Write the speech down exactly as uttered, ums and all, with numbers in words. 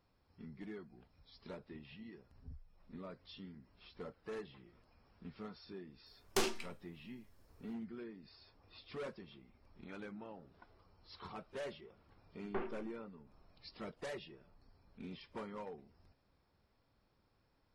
em grego, estratégia, em latim, stratégia, em francês, stratégie, em inglês, strategy, em alemão, estratégia, em italiano, estratégia, em espanhol,